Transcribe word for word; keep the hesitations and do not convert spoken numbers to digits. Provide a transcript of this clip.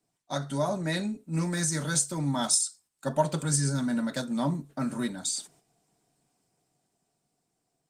Actualment només hi resta un mas, que porta precisament amb aquest nom, en ruïnes.